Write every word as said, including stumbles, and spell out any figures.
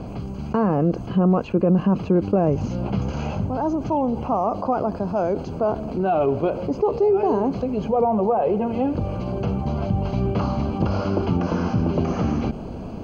and how much we're going to have to replace. Well, it hasn't fallen apart quite like I hoped, but... No, but... It's not too bad. I think it's well on the way, don't you?